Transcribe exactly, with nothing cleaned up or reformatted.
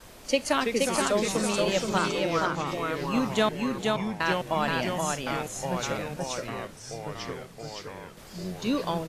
TikTok, TikTok is a social media platform. platform. You don't, you don't, you don't have audience. audience. But you do own